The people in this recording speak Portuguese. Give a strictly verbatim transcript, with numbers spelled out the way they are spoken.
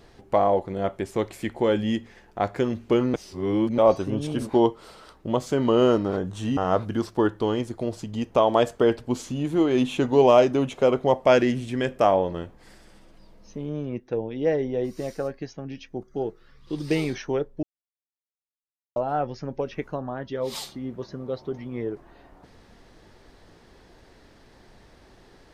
o palco, né? A pessoa que ficou ali acampando. Não, teve gente que ficou uma semana de abrir os portões e conseguir estar o mais perto possível, e aí chegou lá e deu de cara com uma parede de metal, né? Sim, então. E aí, aí tem aquela questão de tipo, pô, tudo bem, o show é público. Ah, você não pode reclamar de algo que você não gastou dinheiro.